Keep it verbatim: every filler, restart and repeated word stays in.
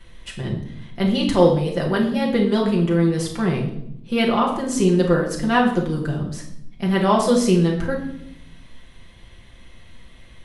and he told me that when he had been milking during the spring, he had often seen the birds come out of the blue gums, and had also seen them perch